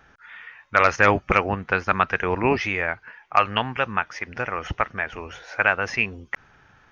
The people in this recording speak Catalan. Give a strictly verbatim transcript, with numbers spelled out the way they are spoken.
De les deu preguntes de meteorologia, el nombre màxim d'errors permesos serà de cinc.